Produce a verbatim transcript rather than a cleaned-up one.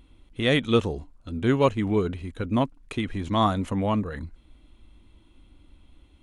He ate little, and do what he would, he could not keep his mind from wandering.